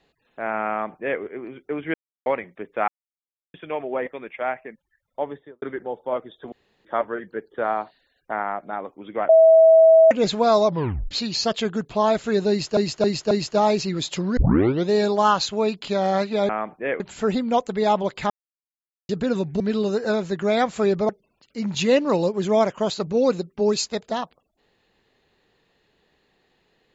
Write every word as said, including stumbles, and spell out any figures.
Um, yeah, it, it was it was really exciting, but uh, just a normal week on the track, and obviously a little bit more focused towards recovery. But uh, uh, no, look, it was a great. As well, I mean, he's such a good player for you these days. These these days, he was terrific over there last week. Uh, you know, um, yeah. For him not to be able to come, he's a bit of a middle of the, of the ground for you. But in general, it was right across the board. The boys stepped up.